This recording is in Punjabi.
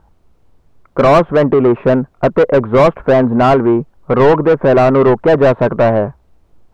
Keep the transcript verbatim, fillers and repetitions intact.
ਕ੍ਰਾਸ ਵੈਂਟੀਲੇਸ਼ਨ ਅਤੇ ਐਗਜ਼ੌਸਟ ਫੈਨਜ਼ ਨਾਲ ਵੀ ਰੋਗ ਦੇ ਫੈਲਾਅ ਨੂੰ ਰੋਕਿਆ ਜਾ ਸਕਦਾ ਹੈ।